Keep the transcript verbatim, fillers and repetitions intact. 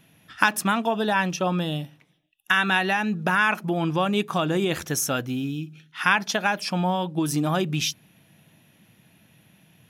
حتما قابل انجامه. عملاً برق به عنوان یک کالای اقتصادی هر چقدر شما گزینه‌های بیشتر